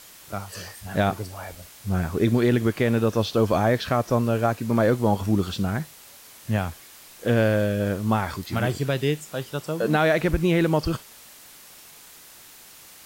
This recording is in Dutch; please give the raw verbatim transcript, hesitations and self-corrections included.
praten. Ja, ja. Ik het wel hebben. Maar ja, goed, ik moet eerlijk bekennen dat als het over Ajax gaat, dan uh, raak je bij mij ook wel een gevoelige snaar. Ja. Uh, maar goed. Maar had je bij dit, had je dat ook? Uh, nou ja, ik heb het niet helemaal terug